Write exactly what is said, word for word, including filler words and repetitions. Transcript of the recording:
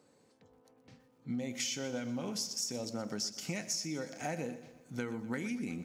Make sure that most sales members can't see or edit the rating